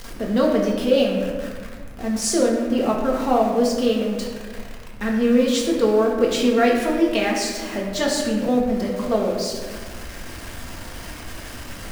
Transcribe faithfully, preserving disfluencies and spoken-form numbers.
But nobody came, and soon the upper hall was gained, and he reached the door which he rightfully guessed had just been opened and closed.